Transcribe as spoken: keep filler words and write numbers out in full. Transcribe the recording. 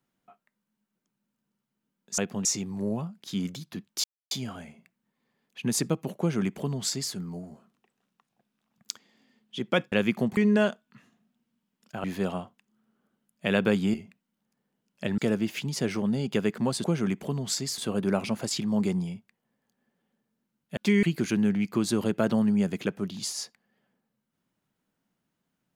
Répondit, c'est moi qui ai dit te tirer. Je ne sais pas pourquoi je l'ai prononcé ce mot. J'ai pas. Elle avait compris une. Tu verras. Elle a bâillé. Elle qu'elle avait fini sa journée et qu'avec moi, ce quoi je l'ai prononcé, ce serait de l'argent facilement gagné. Elle a dit que je ne lui causerais pas d'ennui avec la police.